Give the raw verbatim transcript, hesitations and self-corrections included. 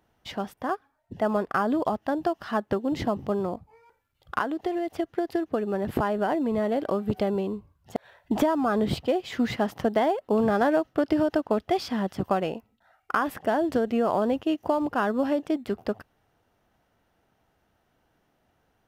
সস্তা তেমন আলু অত্যন্ত খাদ্যগুণ সম্পন্ন। আলুতে রয়েছে প্রচুর পরিমাণে ফাইবার, মিনারেল ও ভিটামিন, যা মানুষকে সুস্বাস্থ্য দেয় ও নানা রোগ প্রতিহত করতে সাহায্য করে। আজকাল যদিও অনেকেই কম কার্বোহাইড্রেট যুক্ত